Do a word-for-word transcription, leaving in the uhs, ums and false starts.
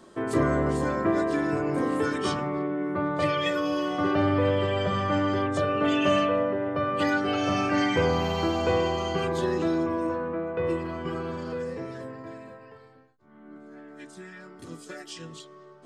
Imperfections.